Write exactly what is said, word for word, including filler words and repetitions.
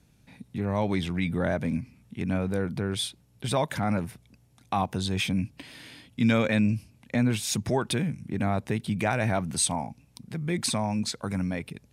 you're always re-grabbing. You know, there there's there's all kind of opposition, you know, and and there's support too. You know, I think you got to have the song. The big songs are going to make it.